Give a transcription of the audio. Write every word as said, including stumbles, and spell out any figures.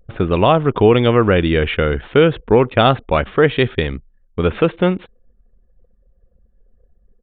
This is a live recording of a radio show, first broadcast by Fresh F M, with assistance